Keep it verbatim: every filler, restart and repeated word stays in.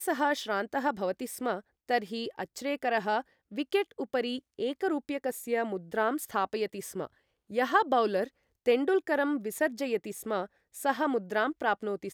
सः श्रान्तः भवति स्म तर्हि अच्रेकरः विकेट् उपरि एकरूप्यकस्य मुद्रां स्थापयति स्म, यः बौलर् तेण्डुल्करं विसर्जयति स्म सः मुद्रां प्राप्नोति।